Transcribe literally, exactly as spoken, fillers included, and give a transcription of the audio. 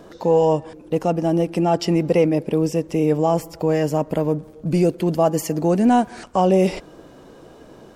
ko, rekla bi na neki način i breme preuzeti vlast koja je zapravo bio tu dvadeset godina, ali